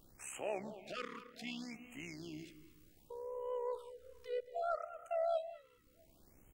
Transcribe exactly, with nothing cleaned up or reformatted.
Son partiti. Oh, di porco.